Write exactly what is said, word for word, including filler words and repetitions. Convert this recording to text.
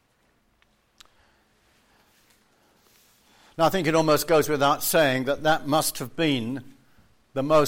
Now, I think it almost goes without saying that that must have been the most